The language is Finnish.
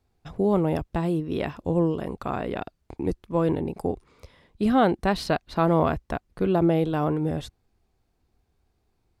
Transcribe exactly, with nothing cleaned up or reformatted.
huonoja päiviä ollenkaan. Ja nyt voin niin kuin ihan tässä sanoa, että kyllä meillä on myös